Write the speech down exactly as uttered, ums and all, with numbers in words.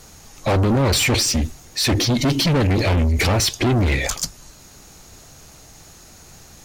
ordonnant un sursis, ce qui équivalait à une grâce plénière.